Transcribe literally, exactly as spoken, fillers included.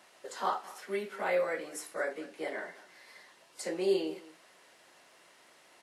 the top three priorities for a beginner. To me,